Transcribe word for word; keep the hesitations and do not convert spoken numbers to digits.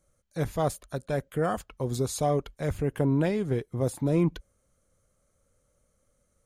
A fast attack craft of the South African Navy was named